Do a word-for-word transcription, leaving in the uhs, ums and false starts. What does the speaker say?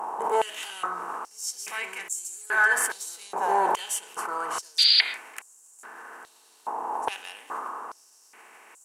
But, um, it's just like it's honest to see the distance really shows.